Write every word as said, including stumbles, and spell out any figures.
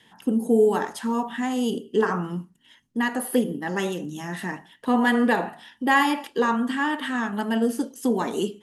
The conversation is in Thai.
คุณครูอ่ะชอบให้ลำนาฏศิลป์อะไรอย่างเงี้ยค่ะพอมันแบบได้ลำท่าทางแล้วมันรู้สึกสวย